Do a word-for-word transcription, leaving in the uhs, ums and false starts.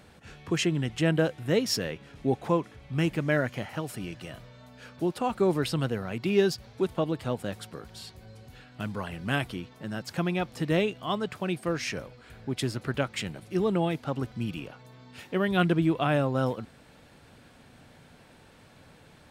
pushing an agenda they say will, quote, make America healthy again. We'll talk over some of their ideas with public health experts. I'm Brian Mackey, and that's coming up today on The twenty-first Show, which is a production of Illinois Public Media. Airing on W I L L